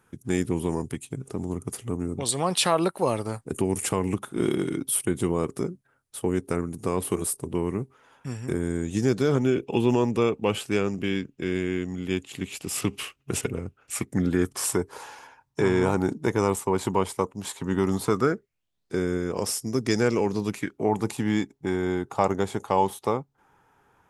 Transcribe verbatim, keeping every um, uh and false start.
Neydi o zaman peki? Tam olarak O hatırlamıyorum. zaman Çarlık vardı. E, doğru, Çarlık e, süreci vardı. Sovyetler Birliği daha sonrasında, doğru. Hı E, hı. Yine de hani o zaman da başlayan bir e, milliyetçilik, işte Sırp mesela, Sırp milliyetçisi Hı e, hı. hani ne kadar savaşı başlatmış gibi görünse de e, aslında genel oradaki oradaki bir e, kargaşa, kaosta